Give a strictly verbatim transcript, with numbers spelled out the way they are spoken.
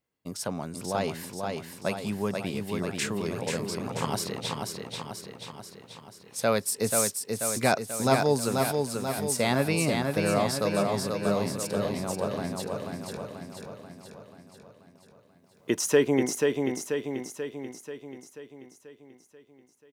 someone's life, life, like you would be if you were truly holding someone hostage, hostage, hostage, hostage, hostage. So it's it's so it's it's got levels of levels of insanity, and there are also levels of brilliance depending on what lens you're looking at. It's taking, it's taking, it's taking, it's taking, it's taking, it's taking, it's taking, it's taking, it's taking.